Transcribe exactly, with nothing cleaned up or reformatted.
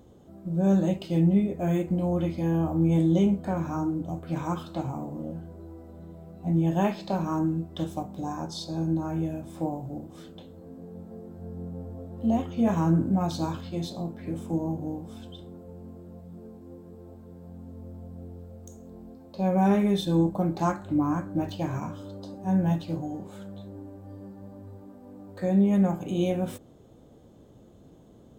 wil ik je nu uitnodigen om je linkerhand op je hart te houden en je rechterhand te verplaatsen naar je voorhoofd. Leg je hand maar zachtjes op je voorhoofd. Terwijl je zo contact maakt met je hart en met je hoofd, kun je nog even